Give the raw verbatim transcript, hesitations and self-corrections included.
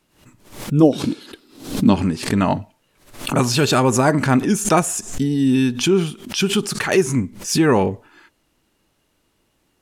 Noch nicht. Noch nicht, genau. Was ich euch aber sagen kann, ist, dass Jujutsu Kaisen Zero